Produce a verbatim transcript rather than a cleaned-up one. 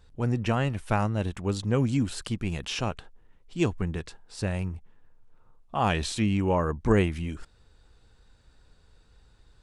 When the giant found that it was no use keeping it shut, he opened it, saying, "I see you are a brave youth.